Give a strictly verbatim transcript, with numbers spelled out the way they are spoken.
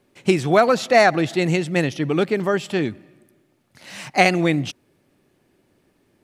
He's well established in His ministry. But look in verse two. And when